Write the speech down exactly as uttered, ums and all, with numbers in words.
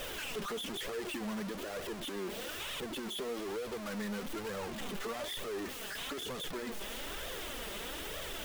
the Christmas break, you want to get back into into sort of the rhythm. I mean, it's, you know, for us, the Christmas break